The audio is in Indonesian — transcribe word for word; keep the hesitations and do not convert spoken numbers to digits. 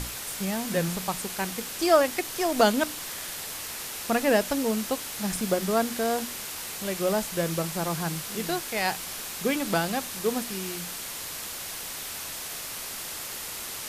ya, dan sepasukan kecil yang kecil banget mereka datang untuk ngasih bantuan ke Legolas dan bangsa Rohan. Hmm. Itu kayak gue inget banget, gue masih